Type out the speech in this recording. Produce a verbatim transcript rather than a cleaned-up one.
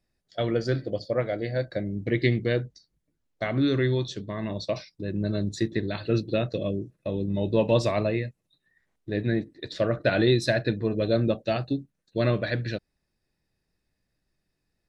او لازلت بتفرج عليها، كان بريكنج باد. بعمل له ري واتش بمعنى اصح، لان انا نسيت الاحداث بتاعته، او او الموضوع باظ عليا، لان اتفرجت عليه ساعه البروباجندا بتاعته، وانا ما بحبش.